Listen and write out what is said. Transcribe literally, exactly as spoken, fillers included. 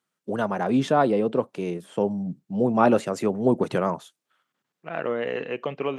una maravilla y hay otros que son muy malos y han sido muy cuestionados. Claro, e el control